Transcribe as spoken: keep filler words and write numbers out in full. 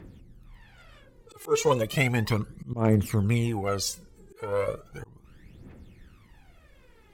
The first one that came into mind for me was uh,